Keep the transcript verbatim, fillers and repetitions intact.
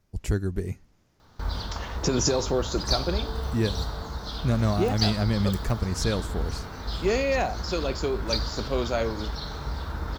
will trigger be? To the Salesforce, to the company? Yeah. No, no. Yeah. I mean, I mean, I mean the company Salesforce. Yeah, yeah, yeah. So, like, so, like, suppose I was